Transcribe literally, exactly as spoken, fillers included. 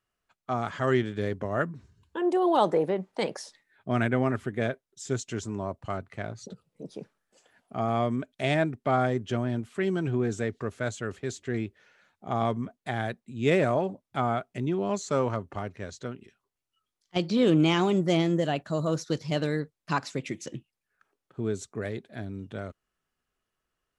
Uh, how are you today, Barb? I'm doing well, David. Thanks. Oh, and I don't want to forget Sisters-in-Law podcast. Thank you. Um, and by Joanne Freeman, who is a professor of history um, at Yale. Uh, and you also have a podcast, don't you? I do, now and then, that I co-host with Heather Cox Richardson. Who is great and uh,